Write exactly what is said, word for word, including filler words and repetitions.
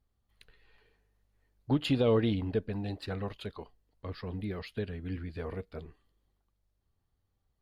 Gutxi da hori independentzia lortzeko, pauso handia ostera ibilbide horretan.